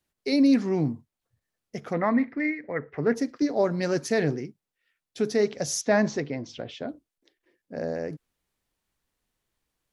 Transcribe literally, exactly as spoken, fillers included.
any room, economically or politically or militarily, to take a stance against Russia. Uh,